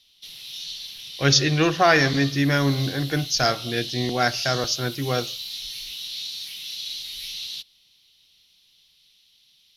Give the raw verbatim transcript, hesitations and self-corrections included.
Oes unrhyw rhai yn mynd i mewn yn gyntaf, neu ydy ni well aros yn y diwedd?